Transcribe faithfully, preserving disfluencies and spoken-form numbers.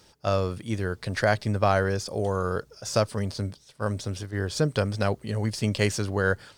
of either contracting the virus or suffering some from some severe symptoms. Now, you know, we've seen cases where